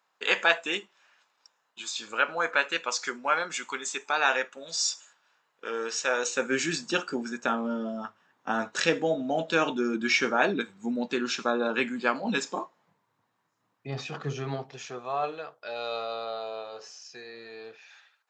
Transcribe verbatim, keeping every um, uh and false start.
épaté. Je suis vraiment épaté parce que moi-même, je ne connaissais pas la réponse. Euh, ça, ça veut juste dire que vous êtes un, un très bon monteur de, de cheval. Vous montez le cheval régulièrement, n'est-ce pas? Bien sûr que je monte le cheval. Euh, c'est